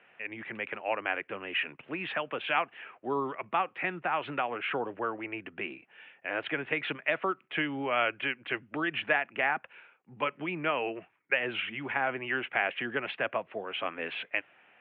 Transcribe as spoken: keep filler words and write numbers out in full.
and you can make an automatic donation. Please help us out. We're about ten thousand dollars short of where we need to be, and it's going to take some effort to, uh, to to bridge that gap, but we know, as you have in years past, you're going to step up for us on this. And